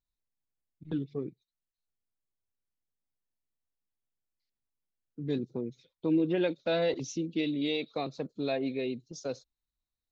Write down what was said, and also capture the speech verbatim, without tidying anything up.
बिल्कुल बिल्कुल। तो मुझे लगता है इसी के लिए कॉन्सेप्ट लाई गई थी।